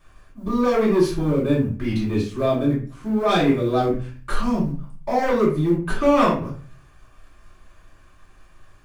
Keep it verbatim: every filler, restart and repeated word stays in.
blowing his horn and beating his drum and crying aloud, "Come, all of you, come!"